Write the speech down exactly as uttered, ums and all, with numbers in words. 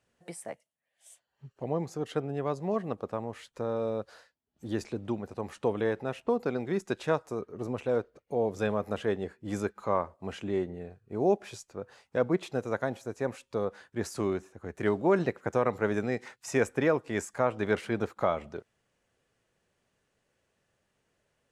писать? По-моему, совершенно невозможно, потому что если думать о том, что влияет на что, то лингвисты часто размышляют о взаимоотношениях языка, мышления и общества. И обычно это заканчивается тем, что рисуют такой треугольник, в котором проведены все стрелки из каждой вершины в каждую.